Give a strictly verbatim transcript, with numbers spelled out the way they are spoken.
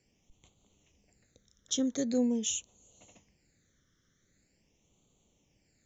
чем ты думаешь